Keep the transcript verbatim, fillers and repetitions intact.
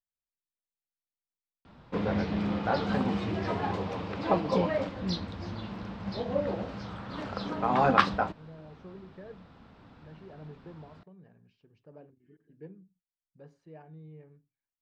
약간 따뜻한 김치 처음 먹어봐. 아 맛있다. انا شغلي كاد ماشي، انا مش بيم اصلا، يعني مش مش تبع البيم، بس يعني